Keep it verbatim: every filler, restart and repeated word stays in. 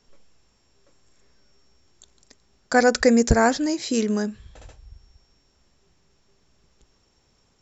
короткометражные фильмы